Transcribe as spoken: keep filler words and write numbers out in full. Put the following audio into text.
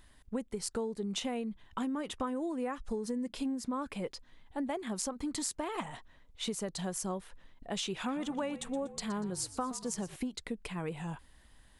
With this golden chain, I might buy all the apples in the king's market, and then have something to spare, she said to herself, as she hurried away toward town as fast as her feet could carry her.